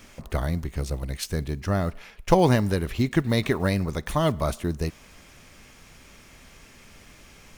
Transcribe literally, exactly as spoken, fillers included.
dying because of an extended drought, told him that if he could make it rain with a cloudbuster, they